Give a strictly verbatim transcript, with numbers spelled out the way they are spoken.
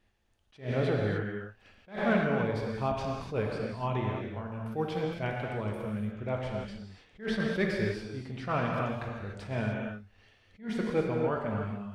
Jan Ozer here. Background noise and pops and clicks in audio are an unfortunate fact of life for many productions. Here's some fixes you can try in Final Cut Pro ten. Here's the clip I'm working on.